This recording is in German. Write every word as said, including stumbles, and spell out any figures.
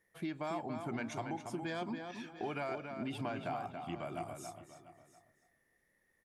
viel war, um für Mensch Hamburg zu werben, oder nicht mal da, lieber Lars?